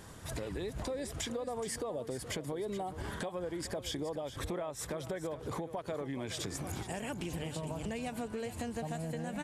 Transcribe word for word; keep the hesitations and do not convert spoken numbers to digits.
Wtedy to jest przygoda wojskowa, to jest przedwojenna, kawaleryjska przygoda, która z każdego chłopaka robi mężczyznę. Robi wrażenie. No ja w ogóle jestem zafascynowany.